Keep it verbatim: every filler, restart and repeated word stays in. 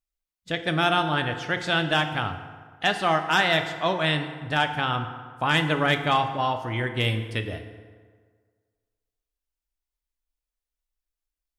Check them out online at Srixon dot com. S R I X O N dot com. Find the right golf ball for your game today.